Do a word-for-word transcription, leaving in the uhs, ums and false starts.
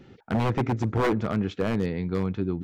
I mean, I think it's important to understand it and go into the